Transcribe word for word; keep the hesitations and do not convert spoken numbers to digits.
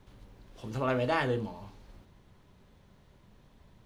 ผมทำอะไรไม่ได้เลยหมอ